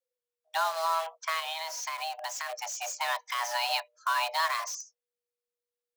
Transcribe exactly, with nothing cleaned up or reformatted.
دوم، تغییر سریع به سمت سیستم غذایی پایدار است.